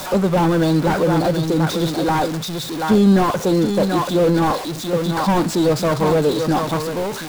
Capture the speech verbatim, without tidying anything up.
other brown women, black women, everything, to just be like, do not think that if you're not, if you can't see yourself already, it's not possible.